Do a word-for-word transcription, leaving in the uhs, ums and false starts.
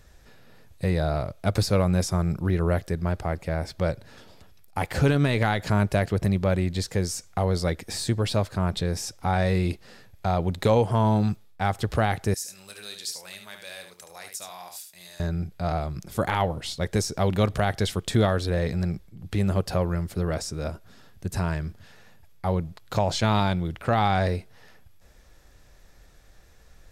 a uh, episode on this on Redirected, my podcast, but I couldn't make eye contact with anybody just because I was like super self-conscious. I uh, would go home after practice and literally just lay in my bed with the lights off and um, for hours like this. I would go to practice for two hours a day and then be in the hotel room for the rest of the, the time. I would call Sean, we would cry.